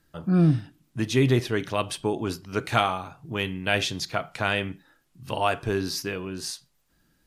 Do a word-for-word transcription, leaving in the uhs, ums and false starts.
Mm. The G D three Club Sport was the car when Nations Cup came. Vipers, there was